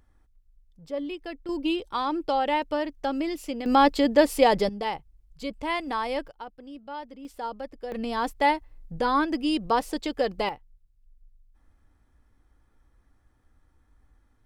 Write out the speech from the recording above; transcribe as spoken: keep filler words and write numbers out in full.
जल्लीकट्टू गी आमतौरै पर तमिल सिनेमा च दस्सेआ जंदा ऐ जित्थै नायक अपनी ब्हादरी साबत करने आस्तै दांद गी बस्स च करदा ऐ।